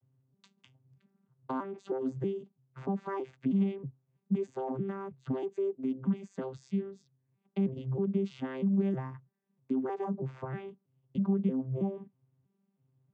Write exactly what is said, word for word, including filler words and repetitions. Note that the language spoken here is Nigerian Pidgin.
On Tuesday, from five p m, the sun na twenty degrees Celsius, and it go dey shine wella. The weather go fine, it go dey warm.